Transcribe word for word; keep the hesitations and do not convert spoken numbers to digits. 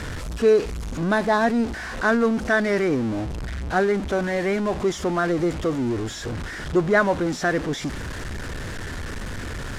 che magari allontaneremo, allontaneremo questo maledetto virus. Dobbiamo pensare positivo.